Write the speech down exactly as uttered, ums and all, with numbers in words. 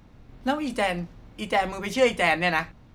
แล้วอีแจนอีแจนมึงไปเชื่ออีแจนเนี่ยนะ